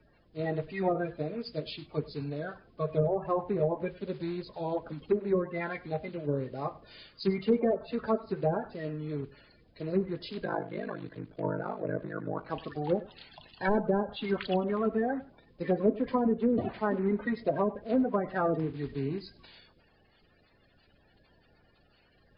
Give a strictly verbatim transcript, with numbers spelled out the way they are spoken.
and a few other things that she puts in there, but they're all healthy, all good for the bees, all completely organic, nothing to worry about. So you take out two cups of that, and you can leave your tea bag in, or you can pour it out, whatever you're more comfortable with. Add that to your formula there, because what you're trying to do is you're trying to increase the health and the vitality of your bees.